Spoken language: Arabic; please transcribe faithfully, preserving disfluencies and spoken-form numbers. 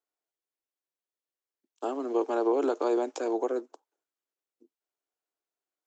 اه، ما انا ب- ما أنا بقول لك اه، يبقى انت مجرد.